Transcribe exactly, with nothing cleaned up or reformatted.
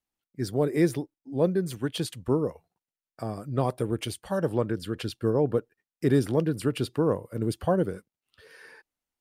is what is London's richest borough. Uh, not the richest part of London's richest borough, but it is London's richest borough, and it was part of it.